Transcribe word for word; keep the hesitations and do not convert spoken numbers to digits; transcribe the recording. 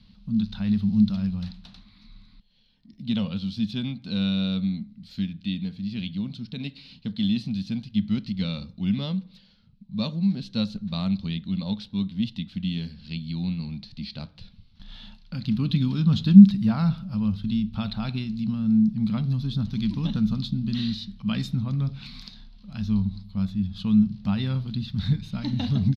und Teile vom Unterallgäu. Genau, also Sie sind ähm, für, die, für diese Region zuständig. Ich habe gelesen, Sie sind gebürtiger Ulmer. Warum ist das Bahnprojekt Ulm-Augsburg wichtig für die Region und die Stadt? Gebürtiger Ulmer stimmt, ja, aber für die paar Tage, die man im Krankenhaus ist nach der Geburt, ansonsten bin ich Weißenhorner, also quasi schon Bayer, würde ich mal sagen.